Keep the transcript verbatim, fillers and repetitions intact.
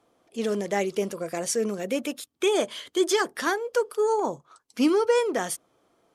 いろんな代理店とかからそういうのが出てきて、でじゃあ監督をビム・ベンダース